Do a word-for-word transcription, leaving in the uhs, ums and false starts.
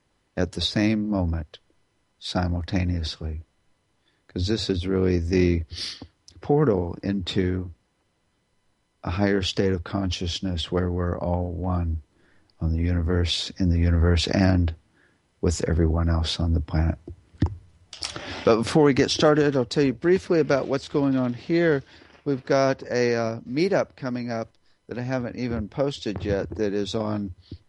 at the same moment, simultaneously. Because this is really the portal into a higher state of consciousness where we're all one on the universe, in the universe, and with everyone else on the planet. But before we get started, I'll tell you briefly about what's going on here. We've got a uh, meetup coming up that I haven't even posted yet that is on